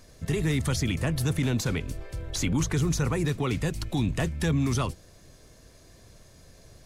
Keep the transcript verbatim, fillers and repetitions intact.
Entrega i facilitats de finançament. Si busques un servei de qualitat, contacta amb nosaltres.